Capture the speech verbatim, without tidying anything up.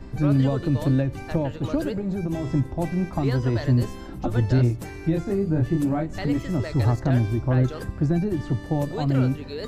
Welcome to Let's Talk, the show that brings you the most important conversations of the day. Yesterday, the Human Rights Commission of Suhakam, as we call it, presented its report on a